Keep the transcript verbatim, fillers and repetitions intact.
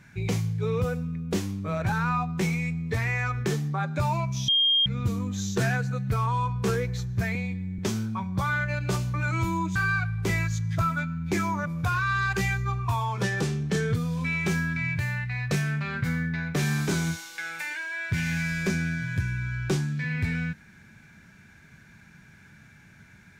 eat good, but I'll be damned if I don't. Who says the dawn breaks pain? I'm burning the blues. Night is coming, purified in the morning dew.